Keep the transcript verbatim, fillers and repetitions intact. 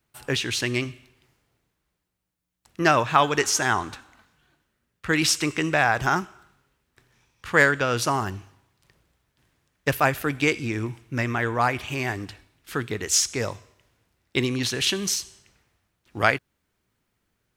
as you're singing? No, how would it sound? Pretty stinking bad, huh? Prayer goes on. If I forget you, may my right hand forget its skill. Any musicians? Right?